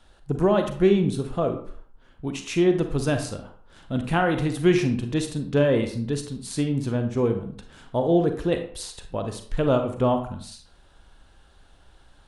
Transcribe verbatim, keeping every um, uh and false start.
The bright beams of hope, which cheered the possessor and carried his vision to distant days and distant scenes of enjoyment, are all eclipsed by this pillar of darkness.